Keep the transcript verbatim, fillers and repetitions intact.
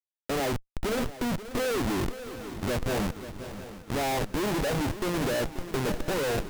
And I don't encourage you, therefore. Now, we would understand that in the plural,